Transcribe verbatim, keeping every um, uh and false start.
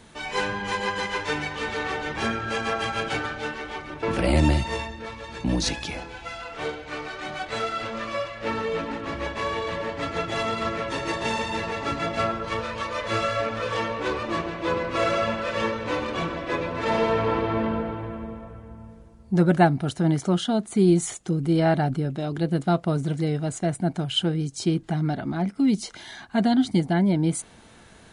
Vreme muzike. Dobar dan, poštovani slušalci. Iz studija Radio Beograda dva pozdravljaju vas Vesna Tošović i Tamara Maljković, a današnje izdanje emisije